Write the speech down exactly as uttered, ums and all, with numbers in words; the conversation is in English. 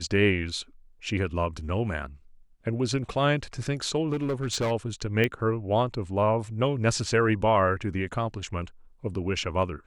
days she had loved no man, and was inclined to think so little of herself as to make her want of love no necessary bar to the accomplishment of the wish of others.